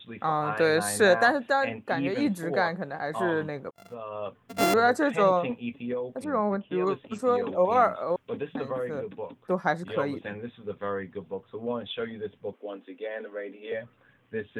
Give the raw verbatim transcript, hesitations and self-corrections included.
嗯，对，是，但是但感觉一直干可能还是那个，比如说这种，这种比如说偶尔偶尔都还是可以的。